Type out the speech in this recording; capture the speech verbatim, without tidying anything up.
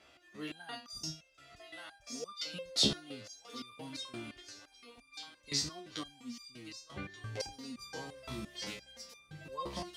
Relax. Relax. Watch him turn it for your own good. He's not done with you. He's not done till it's all good. Welcome